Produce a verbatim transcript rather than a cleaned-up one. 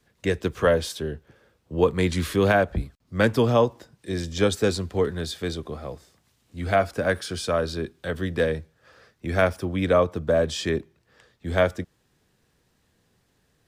get depressed or what made you feel happy. Mental health is just as important as physical health. You have to exercise it every day. You have to weed out the bad shit. You have to